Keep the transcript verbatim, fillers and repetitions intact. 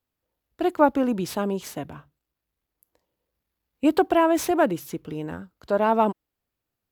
Prekvapili by samých seba. Je to práve sebadisciplína, ktorá vám